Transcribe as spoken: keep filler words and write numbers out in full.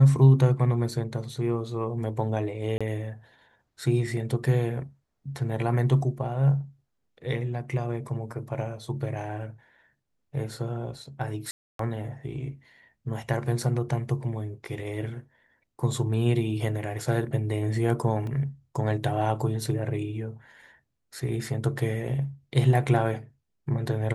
Una fruta cuando me sienta ansioso, me ponga a leer. Sí, siento que tener la mente ocupada es la clave como que para superar esas adicciones y no estar pensando tanto como en querer consumir y generar esa dependencia con, con el tabaco y el cigarrillo. Sí, siento que es la clave mantener